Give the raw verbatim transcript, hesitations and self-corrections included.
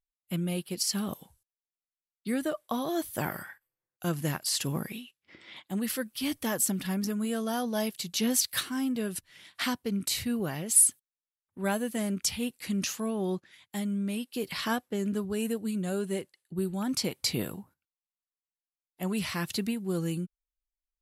and make it so. You're the author of that story. And we forget that sometimes, and we allow life to just kind of happen to us rather than take control and make it happen the way that we know that we want it to. And we have to be willing